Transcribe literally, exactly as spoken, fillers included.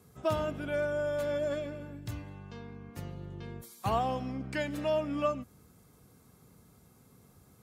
Padre, aunque no lo